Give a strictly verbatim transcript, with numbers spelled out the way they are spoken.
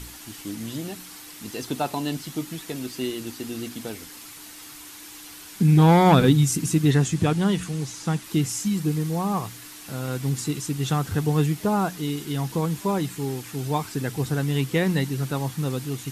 plus usine. Est-ce que tu attendais un petit peu plus quand même de ces, de ces deux équipages? Non, euh, c'est déjà super bien. Ils font cinq et six de mémoire. Euh, donc c'est déjà un très bon résultat. Et, et encore une fois, il faut, faut voir que c'est de la course à l'américaine avec des interventions de la voiture de